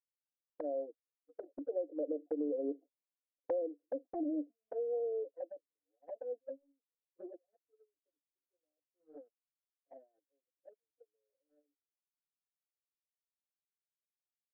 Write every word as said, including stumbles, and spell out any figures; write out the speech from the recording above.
So it's a super big commitment for me, at least. And this one was more of a drama thing. It was actually some supernatural uh, presence in there, and